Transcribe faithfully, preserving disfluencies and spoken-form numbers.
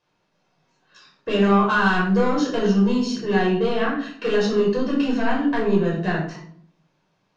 Però a ambdós els uneix la idea que la solitud equival a llibertat.